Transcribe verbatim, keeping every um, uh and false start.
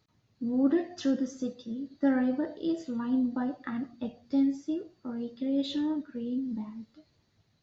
Wooded through the city, the river is lined by an extensive recreational green belt.